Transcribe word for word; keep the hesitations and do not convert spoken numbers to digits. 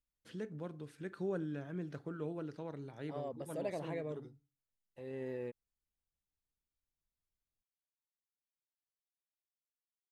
فليك برضه، فليك هو اللي عامل ده كله، هو اللي طور اللعيبه اه وهو بس اللي اقول لك على وصلهم حاجه للدرجه برضو. دي. آه،